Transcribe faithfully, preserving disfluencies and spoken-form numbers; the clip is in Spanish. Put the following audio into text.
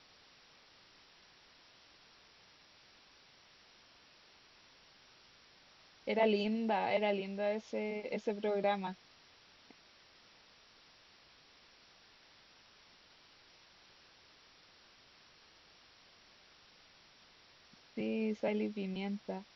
Era linda, era linda ese, ese programa. Sí, Sal y Pimienta.